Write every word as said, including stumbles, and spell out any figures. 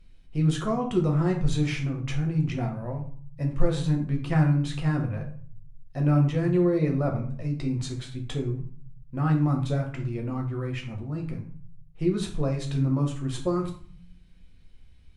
He was called to the high position of Attorney General in President Buchanan's cabinet, and on January eleventh, eighteen sixty-two, nine months after the inauguration of Lincoln, he was placed in the most responsible